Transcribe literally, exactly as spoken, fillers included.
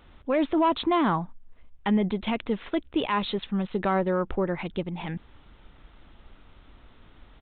Where's the watch now?" And the detective flicked the ashes from a cigar the reporter had given him.